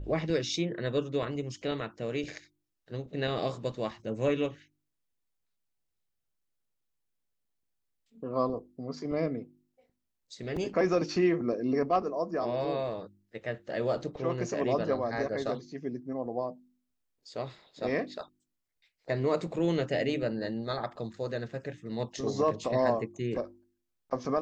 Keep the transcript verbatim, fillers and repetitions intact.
واحد وعشرين انا برضو عندي مشكله مع التواريخ. انا ممكن انا اخبط واحده فايلر. غلط، موسيماني. سيماني. كايزر تشيف، لا، اللي بعد القضية على طول. اه ده كانت أي وقت مش هو كورونا كسب تقريبا القضية او وبعديها حاجه، كايزر صح؟ تشيف الاتنين ورا بعض؟ صح صح ايه، صح. كان وقت كورونا تقريبا لان الملعب كان فاضي، انا فاكر في الماتش وما كانش بالظبط. فيه حد اه ف... كتير. كان في